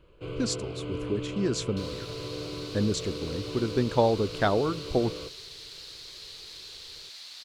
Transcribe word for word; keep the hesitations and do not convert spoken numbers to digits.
pistols with which he is familiar, and Mister Blake would have been called a coward, pol-